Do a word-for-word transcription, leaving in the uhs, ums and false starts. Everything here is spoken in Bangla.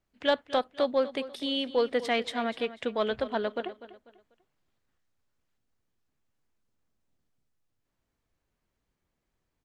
বিপ্লব তত্ত্ব বলতে কি বলতে চাইছো আমাকে একটু বলো তো ভালো করে।